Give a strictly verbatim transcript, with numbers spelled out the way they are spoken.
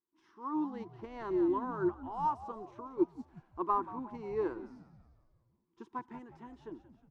truly can learn awesome truths about who he is just by paying attention.